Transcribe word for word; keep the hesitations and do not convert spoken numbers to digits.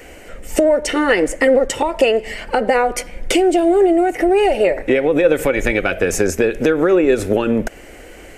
Four times. And we're talking about Kim Jong-un in North Korea here. Yeah, well, the other funny thing about this is that there really is one